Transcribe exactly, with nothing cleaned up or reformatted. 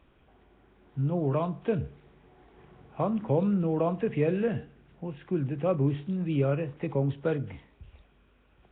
Nordanten. Han kom nordan til fjellet og skulle ta bussen videre til Kongsberg.